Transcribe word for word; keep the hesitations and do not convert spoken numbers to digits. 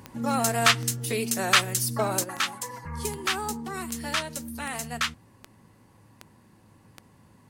Water, treat her and spoil her. You know, buy her to find her.